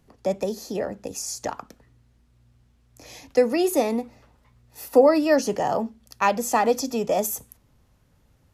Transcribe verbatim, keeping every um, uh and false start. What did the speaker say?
that they hear, they stop. The reason four years ago I decided to do this